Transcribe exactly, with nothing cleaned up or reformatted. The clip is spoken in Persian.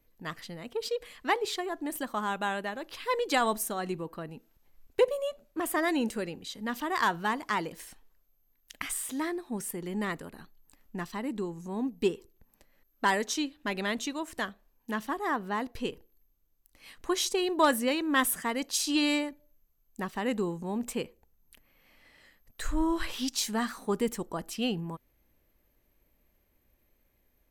نقشه نکشیم، ولی شاید مثل خواهر برادرها کمی جواب سوالی بکنیم. ببینید مثلا اینطوری میشه: نفر اول الف، اصلاً حوصله ندارم. نفر دوم ب، برای چی؟ مگه من چی گفتم؟ نفر اول پ، پشت این بازیای مسخره چیه؟ نفر دوم ت، تو هیچ وقت خودتو قاطی این ما